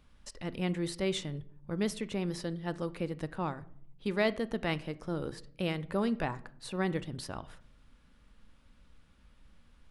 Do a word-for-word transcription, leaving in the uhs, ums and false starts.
At Andrews Station, where Mister Jameson had located the car, he read that the bank had closed and, going back, surrendered himself.